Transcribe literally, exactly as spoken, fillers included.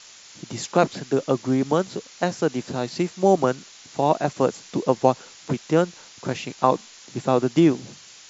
He describes the agreement as a decisive moment for efforts to avoid Britain crashing out without a deal.